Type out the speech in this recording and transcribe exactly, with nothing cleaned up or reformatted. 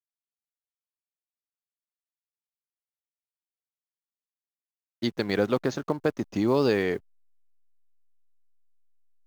Y te miras lo que es el competitivo de